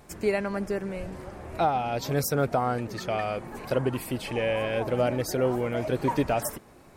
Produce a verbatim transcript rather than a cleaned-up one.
ispirano maggiormente? Ah, ce ne sono tanti, cioè sarebbe difficile trovarne solo uno, oltre tutti i tasti.